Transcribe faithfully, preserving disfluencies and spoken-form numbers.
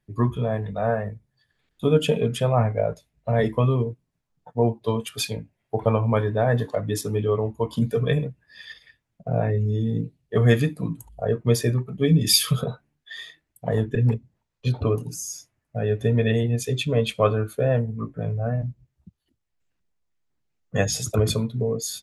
Brooklyn Nine-Nine, tudo eu tinha, eu tinha largado. Aí quando voltou, tipo assim, um pouco a normalidade, a cabeça melhorou um pouquinho também, né? Aí eu revi tudo. Aí eu comecei do, do início. Aí eu terminei de todas. Aí eu terminei recentemente Modern Family, Brooklyn Nine. Essas também são muito boas.